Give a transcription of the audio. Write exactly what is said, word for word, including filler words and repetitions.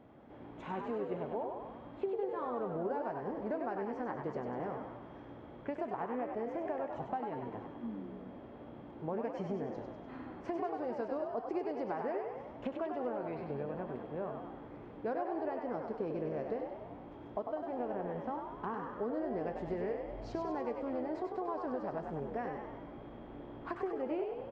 좌지우지하고 힘든 상황으로 몰아가는 이런 말을 해서는 안 되잖아요. 그래서 말을 할 때는 생각을 더 빨리 합니다. 머리가 지진나죠. 생방송에서도 어떻게든지 말을 객관적으로 하기 위해서 노력을 하고 있고요. 여러분들한테는 어떻게 얘기를 해야 돼? 어떤 생각을 하면서 아, 오늘은 내가 주제를 시원하게 뚫리는 소통화술로 잡았으니까 학생들이